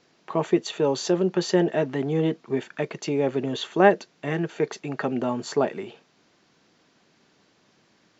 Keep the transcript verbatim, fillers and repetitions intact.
Profits fell seven percent at the unit with equity revenues flat and fixed income down slightly